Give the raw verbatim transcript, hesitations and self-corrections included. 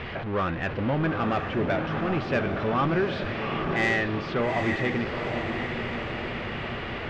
run. At the moment, I'm up to about twenty-seven kilometers, and so I'll be taking it